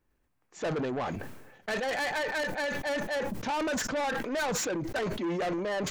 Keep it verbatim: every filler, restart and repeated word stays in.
seventy-one. And, and, and, and, and, and Thomas Clark Nelson, thank you, young man,